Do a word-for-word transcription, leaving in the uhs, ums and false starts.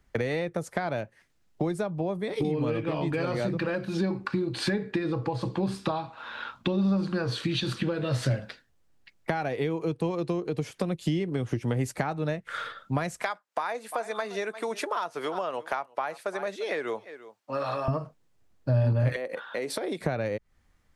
Secretas, cara, coisa boa vem aí, Pô, mano. Legal, acredito, Guerras tá Secretas eu tenho certeza, posso apostar todas as minhas fichas que vai dar certo. Cara, eu, eu, tô, eu, tô, eu tô chutando aqui, meu chute meio arriscado, né? Mas capaz de fazer mais dinheiro que o Ultimato, viu, mano? Capaz de fazer mais dinheiro. Ah, é, né? É, é isso aí, cara. É...